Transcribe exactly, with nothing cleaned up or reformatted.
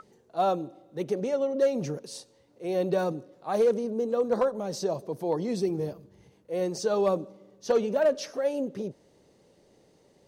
Um, they can be a little dangerous. And um, I have even been known to hurt myself before using them. And so, um, so you got to train people.